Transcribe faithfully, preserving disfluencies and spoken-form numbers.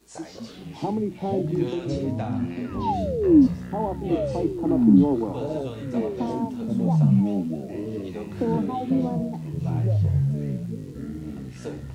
How many times do you think How often does Christ come up in your world? So how do you want